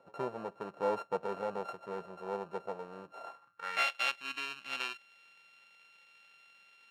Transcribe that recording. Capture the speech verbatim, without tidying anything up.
The two of them are pretty close, but they've handled situations a little differently each.